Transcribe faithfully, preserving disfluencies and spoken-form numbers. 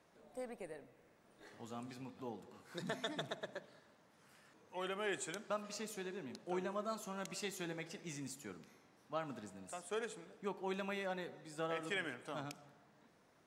Tebrik ederim. O zaman biz mutlu olduk. Oylamaya geçelim. Ben bir şey söyleyebilir miyim? Tamam. Oylamadan sonra bir şey söylemek için izin istiyorum. Var mıdır izniniz? Tamam söyle şimdi. Yok oylamayı hani bir zararlı... Etkilemeyelim tamam. Aha.